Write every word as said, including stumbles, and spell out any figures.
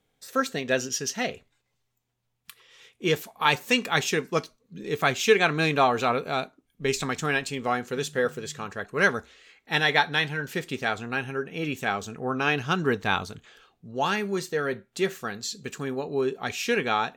The first thing it does, it says, hey, if I think I should have, let's, if I should have got a million dollars out of, uh, based on my twenty nineteen volume for this pair, for this contract, whatever, and I got nine hundred fifty thousand or nine hundred eighty thousand or nine hundred thousand, why was there a difference between what was, I should have got